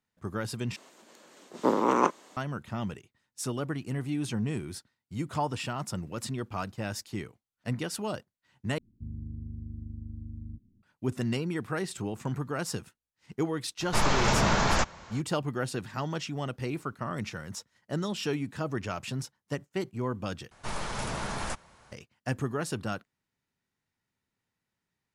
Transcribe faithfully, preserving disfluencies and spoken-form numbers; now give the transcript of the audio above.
Progressive Insurance. Crime or comedy, celebrity interviews or news, you call the shots on what's in your podcast queue. And guess what? Now, with the Name Your Price tool from Progressive. It works just the way it sounds. You tell Progressive how much you want to pay for car insurance, and they'll show you coverage options that fit your budget. At Progressive dot com.